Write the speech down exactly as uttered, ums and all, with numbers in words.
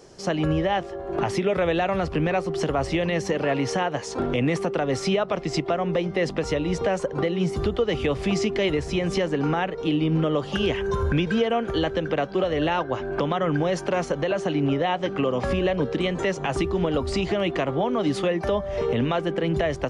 salinidad. Así lo revelaron las primeras observaciones realizadas. En esta travesía participaron veinte especialistas del Instituto de Geofísica y de Ciencias del Mar y Limnología. Midieron la temperatura del agua, tomaron muestras de la salinidad, clorofila, nutrientes, así como el oxígeno y carbono disuelto en más de treinta estaciones